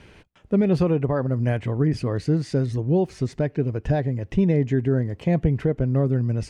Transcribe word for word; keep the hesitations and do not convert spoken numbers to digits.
The Minnesota Department of Natural Resources says the wolf suspected of attacking a teenager during a camping trip in northern Minnesota